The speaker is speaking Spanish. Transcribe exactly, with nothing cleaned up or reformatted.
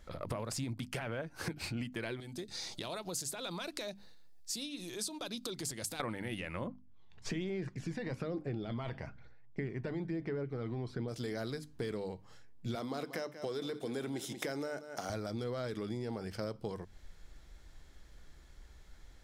ahora sí en picada, literalmente, y ahora pues está la marca. Sí, es un varito el que se gastaron en ella, ¿no? Sí, sí se gastaron en la marca, que también tiene que ver con algunos temas legales, pero la marca, poderle poner mexicana a la nueva aerolínea manejada por